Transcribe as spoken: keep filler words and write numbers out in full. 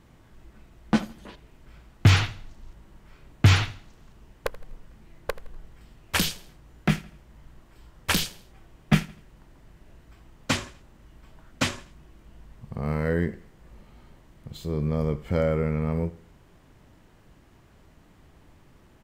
Alright, that's another pattern, and I'm